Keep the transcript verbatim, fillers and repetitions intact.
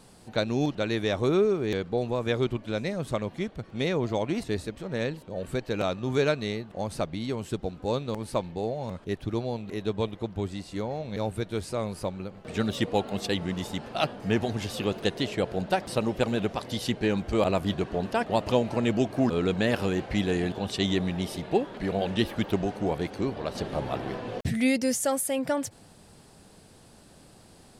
Donc à nous d'aller vers eux, et bon, on va vers eux toute l'année, on s'en occupe, mais aujourd'hui c'est exceptionnel. On fête la nouvelle année, on s'habille, on se pomponne, on sent bon, et tout le monde est de bonne composition, et on fête ça ensemble. Je ne suis pas au conseil municipal, mais bon, je suis retraité, je suis à Pontac, ça nous permet de participer un peu à la vie de Pontac. Bon, après on connaît beaucoup le maire et puis les conseillers municipaux, puis on discute beaucoup avec eux, voilà, c'est pas mal. Oui. Plus de cent cinquante